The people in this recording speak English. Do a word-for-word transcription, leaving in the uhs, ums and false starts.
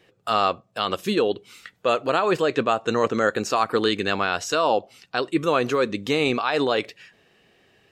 uh, on the field. But what I always liked about the North American Soccer League and the M I S L, I, even though I enjoyed the game, I liked